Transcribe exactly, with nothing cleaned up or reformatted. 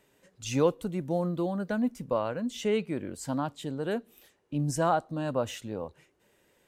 Giotto di Bondoni'den itibaren şey görüyor, sanatçıları imza atmaya başlıyor.